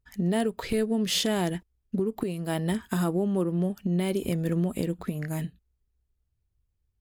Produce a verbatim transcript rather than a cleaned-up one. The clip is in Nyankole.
narikuheebwa omushaara gurikwingana ahabw'omurimo nari emirimo erikwingana.